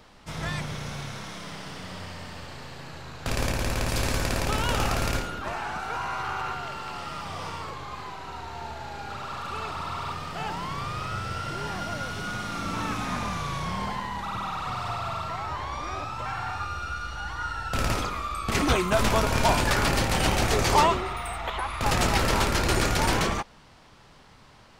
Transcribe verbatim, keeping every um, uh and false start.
Ain't nothing but a punk. Punk?